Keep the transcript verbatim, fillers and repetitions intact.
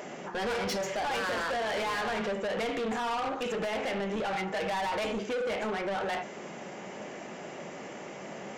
We're not interested. Not interested. Uh, yeah, not interested. Then Bin Hao is a very family oriented guy, like, then he feels that, oh my god, like